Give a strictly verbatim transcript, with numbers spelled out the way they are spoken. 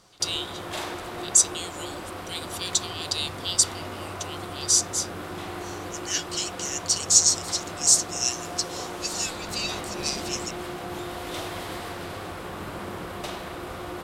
D. That's a new rule. Bring a photo I D, passport or driving license. Now Kate Cat takes us off to the west of Ireland with her review of the movie.